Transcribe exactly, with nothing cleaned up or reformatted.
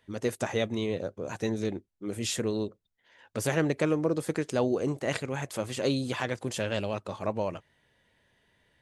ما تفتح يا ابني هتنزل، مفيش ردود. بس احنا بنتكلم برضو فكرة لو انت اخر واحد، فمفيش اي حاجة تكون شغالة، ولا كهرباء ولا